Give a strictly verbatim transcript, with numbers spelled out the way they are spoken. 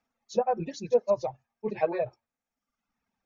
Ttnaɣ abelkes nettat taḍsa, ur telḥa ara.